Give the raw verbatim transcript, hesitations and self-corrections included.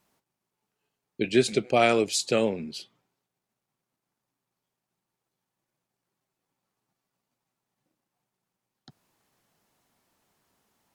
They're just a pile of stones.